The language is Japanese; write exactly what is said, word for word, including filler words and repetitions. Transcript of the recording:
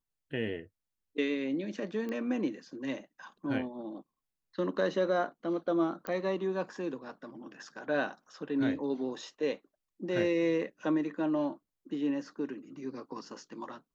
ええ。で、入社じゅうねんめにですね、あはい。のその会社がたまたま海外留学制度があったものですから、それはい。に応募して、はい。で、アメリカのビジネススクールに留学をさせてもらっ